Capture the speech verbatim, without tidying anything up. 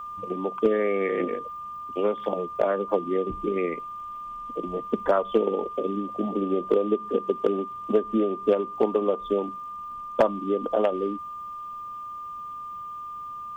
Tenemos que resaltar, Javier, que en este caso el incumplimiento del decreto presidencial con relación también a la ley